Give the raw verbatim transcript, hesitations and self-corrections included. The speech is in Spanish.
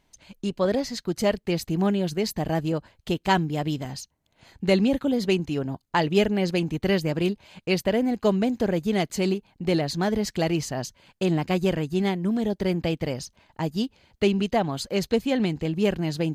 y podrás escuchar testimonios de esta radio que cambia vidas. Del miércoles veintiuno al viernes veintitrés de abril estará en el convento Regina Coeli de las Madres Clarisas, en la calle Regina número treinta y tres. Allí te invitamos especialmente el viernes veintitrés